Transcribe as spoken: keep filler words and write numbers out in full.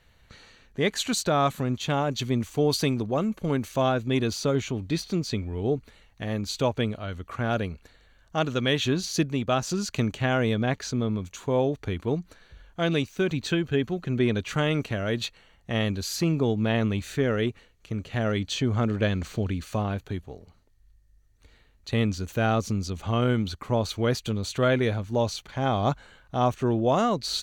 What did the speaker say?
The extra staff are in charge of enforcing the one point five metre social distancing rule and stopping overcrowding. Under the measures, Sydney buses can carry a maximum of twelve people. Only thirty-two people can be in a train carriage, and a single Manly ferry can carry two hundred forty-five people. Tens of thousands of homes across Western Australia have lost power after a wild